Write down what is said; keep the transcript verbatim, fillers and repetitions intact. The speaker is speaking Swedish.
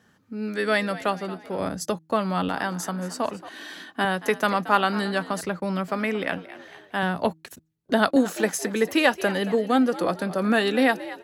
Vi var inne och pratade på Stockholm och alla ensamhushåll. Eh, tittar man på alla nya konstellationer och familjer. Eh, och den här oflexibiliteten i boendet då, att du inte har möjlighet